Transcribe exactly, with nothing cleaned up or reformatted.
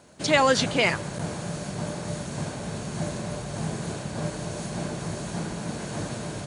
detail as you can.